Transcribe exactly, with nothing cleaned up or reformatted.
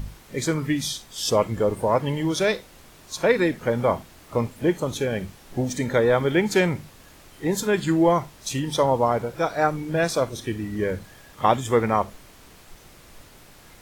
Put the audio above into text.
Eksempelvis, sådan gør du forretning i U S A, tre D printer, konflikthåndtering, boost din karriere med LinkedIn, internetjura, teamsamarbejde. Der er masser af forskellige uh, gratis webinarer.